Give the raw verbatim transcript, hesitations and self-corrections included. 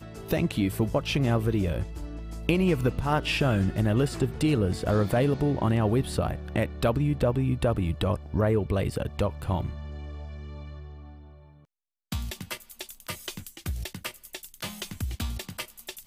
Thank you for watching our video. Any of the parts shown and a list of dealers are available on our website at w w w dot railblazer dot com.